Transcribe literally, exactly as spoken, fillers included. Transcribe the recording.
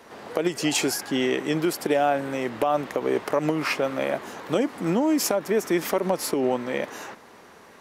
политические, индустриальные, банковые, промышленные, ну и, ну и соответственно, информационные.